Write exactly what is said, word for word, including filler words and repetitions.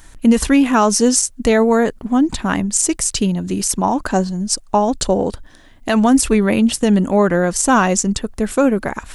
In the three houses, there were at one time sixteen of these small cousins, all told, and once we ranged them in order of size and took their photograph.